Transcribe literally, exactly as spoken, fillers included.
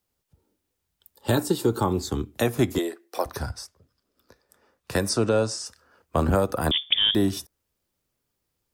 Herzlich willkommen zum F E G Podcast. Kennst du das? Man hört ein Licht